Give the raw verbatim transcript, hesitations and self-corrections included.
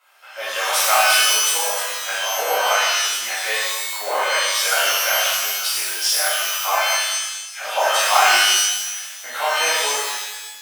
Men jeg var snart til noget stort. Han var over mig, fordi han gav quarterbacken særlig opmærksomhed og stillede særlige krav. Han råbte bare ikke, men kom herud.